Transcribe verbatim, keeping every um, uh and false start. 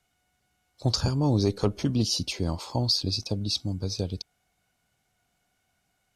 Contrairement aux écoles publiques situées en France, les établissements basés à l'étranger